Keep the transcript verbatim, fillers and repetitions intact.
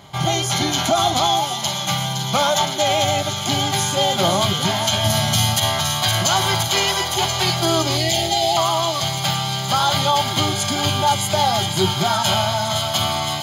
Place to call home, but I never could settle down. Well, the fever kept me moving on. My own boots could not stand the ground.